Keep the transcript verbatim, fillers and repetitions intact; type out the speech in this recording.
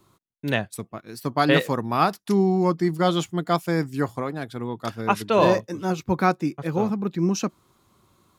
Ναι. Στο, στο παλιό ε... format του ότι βγάζω ας πούμε κάθε δύο χρόνια, ξέρω εγώ κάθε... Αυτό. Ε, να σου πω κάτι, αυτό. Εγώ θα προτιμούσα